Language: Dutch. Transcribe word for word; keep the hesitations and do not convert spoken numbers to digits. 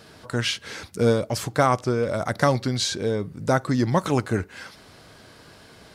Uh, advocaten, uh, accountants, uh, daar kun je makkelijker